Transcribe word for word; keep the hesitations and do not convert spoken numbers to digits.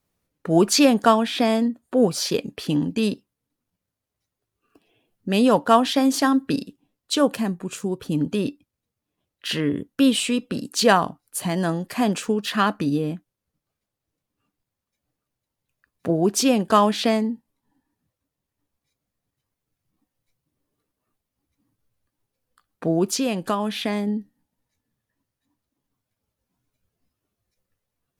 不见高山不显平地。没有高山相比，就看不出平地，只必须比较才能看出差别。不见高山，不见高山。